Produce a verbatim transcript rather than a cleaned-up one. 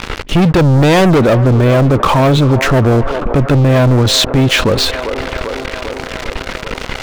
He demanded of the man the cause of the trouble, but the man was speechless.